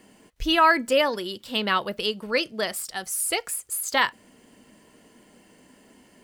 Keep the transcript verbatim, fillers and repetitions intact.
P R Daily came out with a great list of six steps